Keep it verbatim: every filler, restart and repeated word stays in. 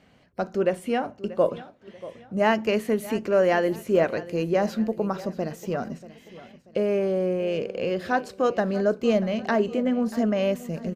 Facturación y cobro, ya que es el ciclo ya del cierre, que ya es un poco más operaciones. Eh, HubSpot también lo tiene. Ahí tienen un C M S. El